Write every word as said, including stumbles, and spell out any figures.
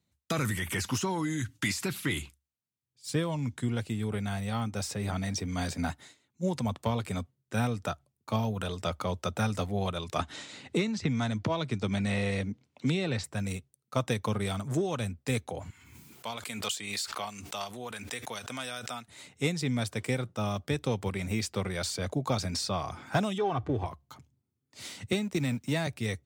Tarvikekeskus Oy piste fi. Se on kylläkin juuri näin. Jaan tässä ihan ensimmäisenä muutamat palkinnot tältä kaudelta kautta tältä vuodelta. Ensimmäinen palkinto menee mielestäni kategoriaan vuoden teko. Palkinto siis kantaa vuoden tekoa ja tämä jaetaan ensimmäistä kertaa Petopodin historiassa ja kuka sen saa? Hän on Joona Puhakka. Entinen jääkiekko